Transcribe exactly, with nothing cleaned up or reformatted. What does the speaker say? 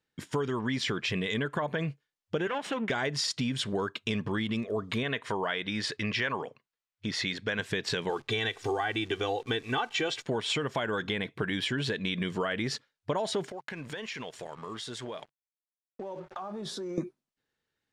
further research into intercropping, but it also guides Steve's work in breeding organic varieties in general. He sees benefits of organic variety development not just for certified organic producers that need new varieties, but also for conventional farmers as well. Well, obviously,